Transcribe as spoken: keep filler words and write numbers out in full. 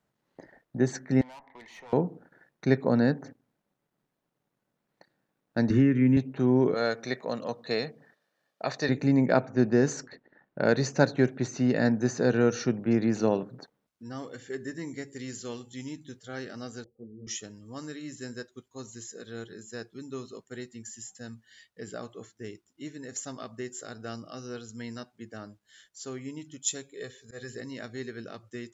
This cleanup will show. Click on it, and here you need to uh, click on OK. After cleaning up the disk, uh, restart your P C and this error should be resolved. Now, if it didn't get resolved, you need to try another solution. One reason that could cause this error is that Windows operating system is out of date. Even if some updates are done, others may not be done. So you need to check if there is any available update